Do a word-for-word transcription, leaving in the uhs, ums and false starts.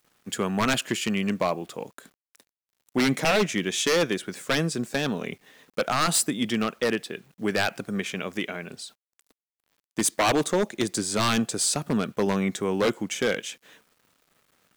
to a Monash Christian Union Bible Talk. We encourage you to share this with friends and family, but ask that you do not edit it without the permission of the owners. This Bible Talk is designed to supplement belonging to a local church,